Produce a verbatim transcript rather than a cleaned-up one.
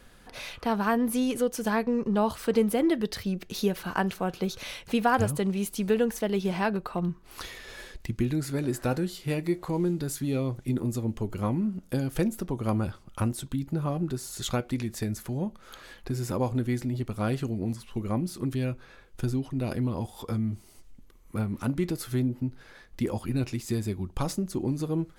Da waren Sie sozusagen noch für den Sendebetrieb hier verantwortlich. Wie war das ja. denn? Wie ist die Bildungswelle hierher gekommen? Die Bildungswelle ist dadurch hergekommen, dass wir in unserem Programm äh, Fensterprogramme anzubieten haben. Das schreibt die Lizenz vor. Das ist aber auch eine wesentliche Bereicherung unseres Programms und wir versuchen da immer auch ähm, ähm, Anbieter zu finden, die auch inhaltlich sehr, sehr gut passen zu unserem